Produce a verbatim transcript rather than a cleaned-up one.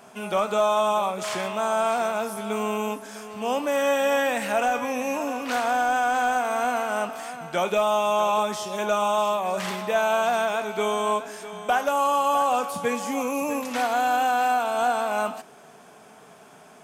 داداش مظلوم مهربونم، داداش الهی درد و بلات به جونم.